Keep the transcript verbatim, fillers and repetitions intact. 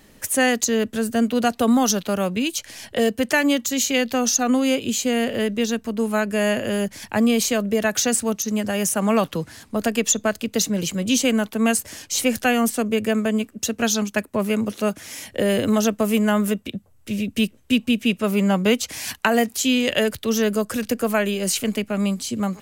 chce, czy prezydent Duda, to może to robić. Pytanie, czy się to szanuje i się bierze pod uwagę, a nie się odbiera krzesło, czy nie daje samolotu, bo takie przypadki też mieliśmy dzisiaj, natomiast świechtają sobie gębę, nie, przepraszam, że tak powiem, bo to y, może powinnam wypi- Pi, pi, pi, pi, pi powinno być, ale ci, którzy go krytykowali z świętej pamięci, mam